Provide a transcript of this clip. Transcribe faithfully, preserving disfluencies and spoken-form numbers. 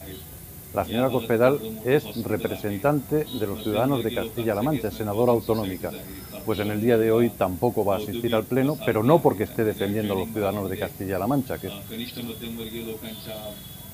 La señora Cospedal es representante de los ciudadanos de Castilla-La Mancha, es senadora autonómica. Pues en el día de hoy tampoco va a asistir al Pleno, pero no porque esté defendiendo a los ciudadanos de Castilla-La Mancha, que es